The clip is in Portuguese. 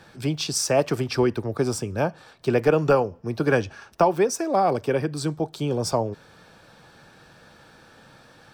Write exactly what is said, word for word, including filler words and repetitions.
vinte e sete ou vinte e oito, alguma coisa assim, né? Que ele é grandão, muito grande. Talvez, sei lá, ela queira reduzir um pouquinho, lançar um